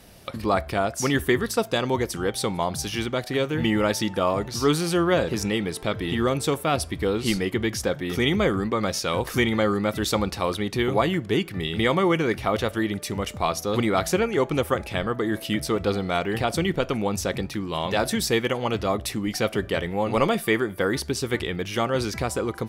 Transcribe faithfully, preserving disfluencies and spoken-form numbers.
Black cats. When your favorite stuffed animal gets ripped so mom stitches it back together. Me when I see dogs. Roses are red. His name is Peppy. He runs so fast because he make a big steppy. Cleaning my room by myself. Cleaning my room after someone tells me to. Why you bake me? Me on my way to the couch after eating too much pasta. When you accidentally open the front camera but you're cute so it doesn't matter. Cats when you pet them one second too long. Dads who say they don't want a dog two weeks after getting one. One of my favorite very specific image genres is cats that look completely